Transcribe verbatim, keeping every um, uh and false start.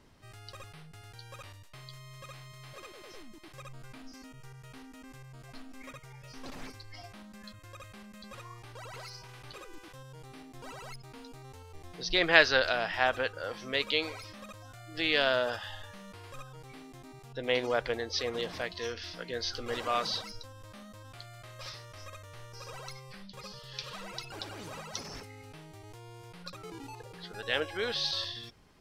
This game has a, a habit of making the uh, the main weapon insanely effective against the mini boss. Thanks for the damage boost.